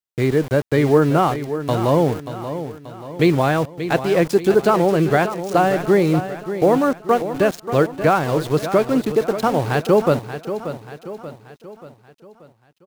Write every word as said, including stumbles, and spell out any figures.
that they were not alone. Meanwhile, at the exit to the tunnel in Grasside Green, former front desk clerk Giles was struggling to get the tunnel hatch open.